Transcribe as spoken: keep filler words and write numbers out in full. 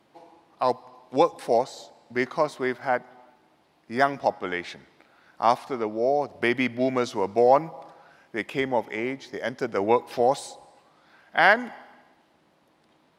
our workforce because we've had young population. After the war, baby boomers were born, they came of age, they entered the workforce, and